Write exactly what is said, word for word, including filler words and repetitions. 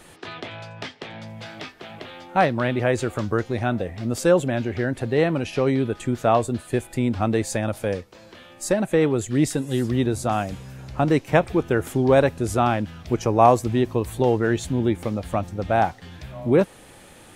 Hi, I'm Randy Heiser from Berkeley Hyundai. I'm the sales manager here, and today I'm going to show you the two thousand fifteen Hyundai Santa Fe. Santa Fe was recently redesigned. Hyundai kept with their fluidic design, which allows the vehicle to flow very smoothly from the front to the back. With